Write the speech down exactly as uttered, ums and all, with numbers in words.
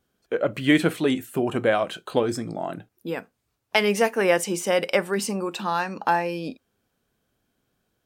a beautifully thought about closing line. Yeah. And exactly as he said, every single time I